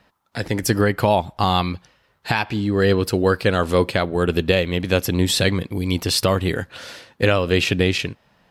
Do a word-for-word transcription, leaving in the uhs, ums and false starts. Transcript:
I think it's a great call. Um, happy you were able to work in our vocab word of the day. Maybe that's a new segment we need to start here at Elevation Nation.